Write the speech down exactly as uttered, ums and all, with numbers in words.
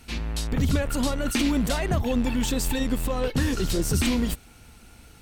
Bin ich mehr zu Horn als du in deiner Runde, du scheiß Pflegefall. Ich weiß, dass du mich